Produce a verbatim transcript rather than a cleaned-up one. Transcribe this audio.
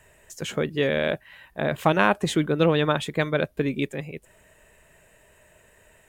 biztos, hogy uh, fanart, és úgy gondolom, hogy a másik emberet pedig Ethan Hate.